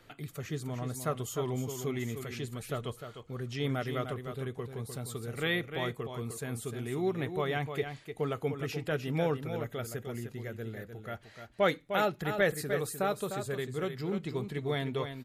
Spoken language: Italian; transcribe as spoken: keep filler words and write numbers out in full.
Il fascismo non è stato solo Mussolini, il fascismo è stato un regime arrivato al potere col consenso del re, poi col consenso delle urne, poi anche con la complicità di molta della classe politica dell'epoca. Poi altri pezzi dello Stato si sarebbero aggiunti contribuendo